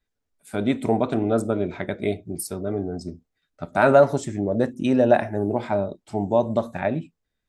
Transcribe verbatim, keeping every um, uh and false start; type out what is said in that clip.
فدي الترومبات المناسبه للحاجات ايه، للاستخدام المنزلي. طب تعالى بقى نخش في المعدات التقيله. لا احنا بنروح على ترومبات ضغط عالي.